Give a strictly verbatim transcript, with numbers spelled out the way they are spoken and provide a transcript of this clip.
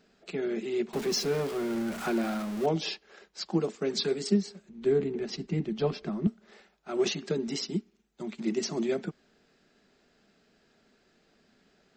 est professeur à la Walsh School of Foreign Services de l'université de Georgetown à Washington, D C. Donc il est descendu un peu